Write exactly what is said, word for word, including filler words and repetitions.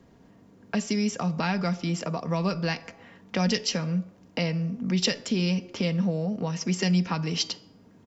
a series of biographies about Robert Black, Georgette Chen, and Richard Tay Tian Hoe was recently published.